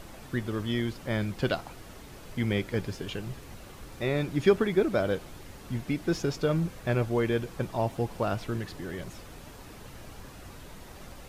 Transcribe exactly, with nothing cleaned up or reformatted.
read the reviews, and ta-da, you make a decision. And you feel pretty good about it. You've beat the system and avoided an awful classroom experience.